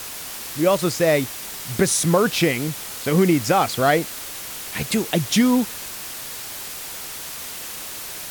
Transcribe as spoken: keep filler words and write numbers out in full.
We also say besmirching. So who needs us, right? I do. I do.